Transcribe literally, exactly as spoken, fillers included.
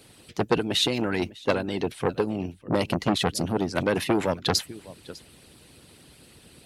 the bit of machinery that I needed for doing making t-shirts and hoodies. I made a few of them just